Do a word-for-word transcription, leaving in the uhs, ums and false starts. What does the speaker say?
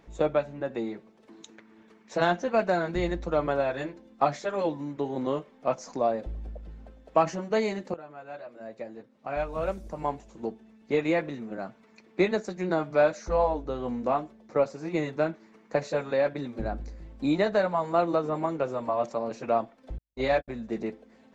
söhbətində deyib. Sənədçi bədənində yeni törəmələrin aşkar olunduğunu açıqlayıb. Başımda yeni törəmələr əmələ gəlir. Ayaqlarım tamam tutulub. Yeriyə bilmirəm. Bir neçə gün əvvəl şüa aldığımdan prosesi yenidən təkrarlaya bilmirəm. İynə dərmanlarla zaman qazanmağa çalışıram, deyə bildirib.